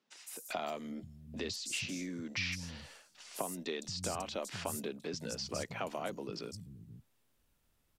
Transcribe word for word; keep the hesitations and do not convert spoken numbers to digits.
um, this huge funded startup funded business? Like, how viable is it?